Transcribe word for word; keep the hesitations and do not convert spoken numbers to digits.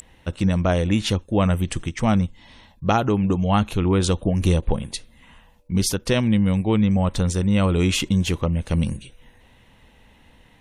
lakini ambaye licha kuwa na vitu kichwani bado mdomo wake uliweza kuongea point. mister Tem ni miongoni mwa Watanzania walioishi nje kwa miaka mingi.